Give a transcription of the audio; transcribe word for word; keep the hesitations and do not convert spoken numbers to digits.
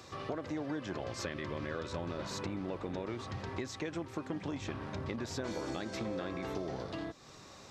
One of the original Sanderbone, Arizona steam locomotives is scheduled for completion in December nineteen ninety-four.